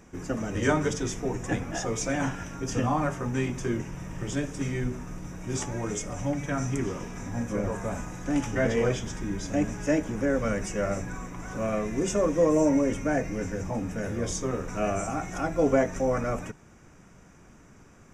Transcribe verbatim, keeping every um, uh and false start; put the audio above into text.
Somebody. The youngest is fourteen. So Sam, it's an honor for me to present to you this award as a hometown hero from Home Federal Bank. Thank you. Congratulations to you, Sam. Thank, thank you very much. Uh, uh, we sort of go a long ways back with the Home Federal. Yes, sir. Uh, I, I go back far enough to